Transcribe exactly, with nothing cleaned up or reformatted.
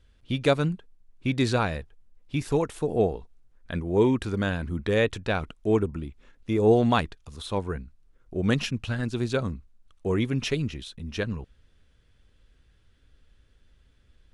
He governed, he desired, he thought for all, and woe to the man who dared to doubt audibly the all-might of the sovereign, or mention plans of his own, or even changes in general.